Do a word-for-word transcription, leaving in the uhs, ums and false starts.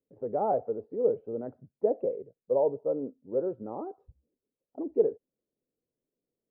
the guy for the Steelers for the next decade, but all of a sudden Ritter's not? I don't get it.